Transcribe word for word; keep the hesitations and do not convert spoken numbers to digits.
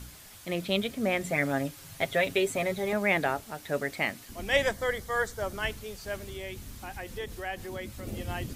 In a change in command ceremony at Joint Base San Antonio Randolph, October tenth. On May the thirty-first of nineteen seventy-eight, I, I did graduate from the United States